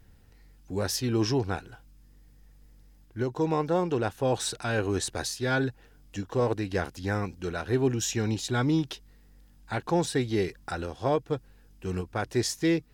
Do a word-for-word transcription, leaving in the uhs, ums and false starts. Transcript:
Voici le journal. Le commandant de la force aérospatiale du corps des gardiens de la révolution islamique a conseillé à l'Europe de ne pas tester